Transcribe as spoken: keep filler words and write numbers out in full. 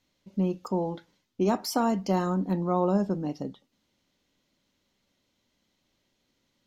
technique called the upside down and roll over method.